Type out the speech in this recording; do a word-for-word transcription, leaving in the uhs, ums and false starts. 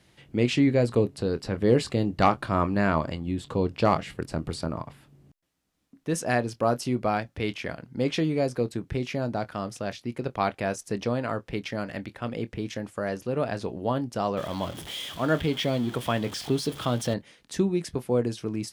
Make sure you guys go to tavere skin dot com now and use code Josh for ten percent off. This ad is brought to you by Patreon. Make sure you guys go to patreon dot com slash leak of the podcast to join our Patreon and become a patron for as little as one dollar a month. On our Patreon, you can find exclusive content two weeks before it is released